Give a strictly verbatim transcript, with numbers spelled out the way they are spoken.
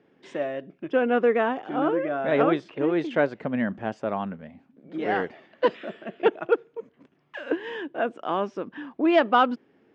said to another guy. To oh, another guy. Yeah, he always okay. he always tries to come in here and pass that on to me. It's yeah. weird. Yeah. That's awesome. We have Bob